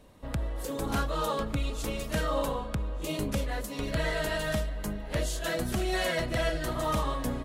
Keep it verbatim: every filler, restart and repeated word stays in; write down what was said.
تو هوا پیچیده و این بی نظیره، عشق توی دلها